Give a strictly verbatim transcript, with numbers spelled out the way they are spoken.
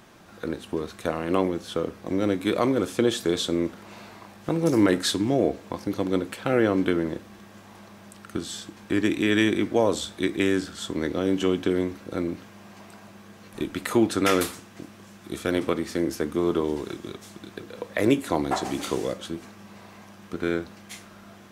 and it's worth carrying on with. So I'm going to get, I'm going to finish this, and I'm going to make some more. I think I'm going to carry on doing it, because it, it, it, it was, it is something I enjoy doing, and it'd be cool to know if, if anybody thinks they're good, or any comments would be cool actually. But uh,